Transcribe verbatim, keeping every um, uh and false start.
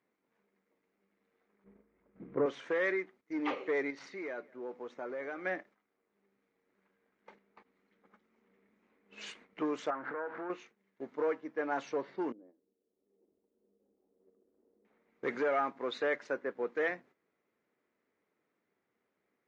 προσφέρει την υπηρεσία του, όπως τα λέγαμε, στους ανθρώπους που πρόκειται να σωθούν. Δεν ξέρω αν προσέξατε ποτέ,